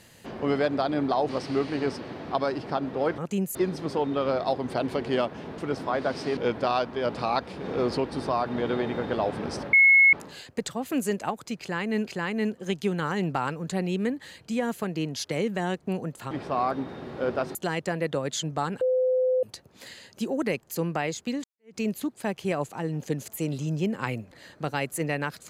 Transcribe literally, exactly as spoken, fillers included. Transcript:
Und wir werden dann im Laufe, was möglich ist. Aber ich kann deutlich, insbesondere auch im Fernverkehr, für das Freitag sehen, da der Tag sozusagen mehr oder weniger gelaufen ist. Betroffen sind auch die kleinen, kleinen regionalen Bahnunternehmen, die ja von den Stellwerken und Fahrleitern der Deutschen Bahn sind. Die O D E C zum Beispiel stellt den Zugverkehr auf allen fünfzehn Linien ein. Bereits in der Nacht